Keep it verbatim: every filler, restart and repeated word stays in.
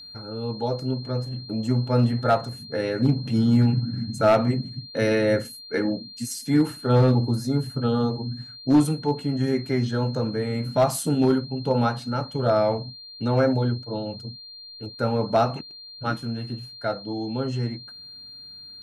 Eu boto no pranto de um pano de prato é, limpinho, sabe? É, eu desfio o frango, cozinho o frango, uso um pouquinho de requeijão também, faço um molho com tomate natural, não é molho pronto. Então eu bato o tomate no liquidificador, manjericão,